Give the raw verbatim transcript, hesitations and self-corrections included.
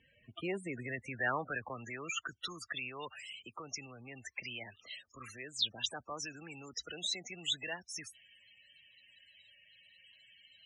riqueza e de gratidão para com Deus que tudo criou e continuamente cria. Por vezes, basta a pausa de um minuto para nos sentirmos gratos e